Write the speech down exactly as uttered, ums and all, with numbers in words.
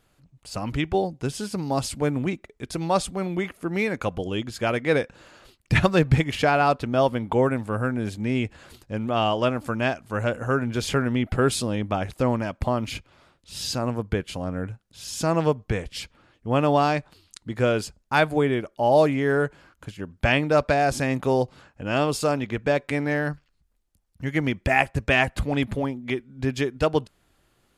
some people, this is a must-win week. It's a must-win week for me in a couple leagues. Got to get it. Definitely a big shout-out to Melvin Gordon for hurting his knee and uh, Leonard Fournette for hurting, just hurting me personally by throwing that punch. Son of a bitch, Leonard. Son of a bitch. You want to know why? Because I've waited all year because your banged-up ass ankle, and all of a sudden you get back in there, you're giving me back-to-back twenty-point digit double